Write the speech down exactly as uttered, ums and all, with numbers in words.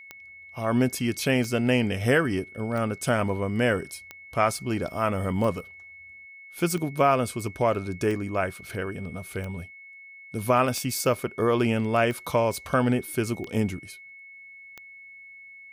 Armintia changed her name to Harriet around the time of her marriage, possibly to honor her mother. Physical violence was a part of the daily life of Harriet and her family. The violence she suffered early in life caused permanent physical injuries.